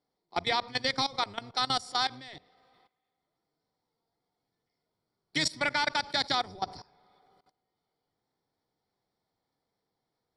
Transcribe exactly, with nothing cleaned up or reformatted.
अभी आपने देखा होगा ननकाना साहिब में किस प्रकार का अत्याचार हुआ था।